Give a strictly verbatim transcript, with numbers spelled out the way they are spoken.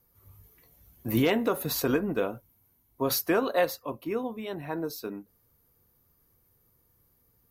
The end of the cylinder was still as Ogilvy and Henderson.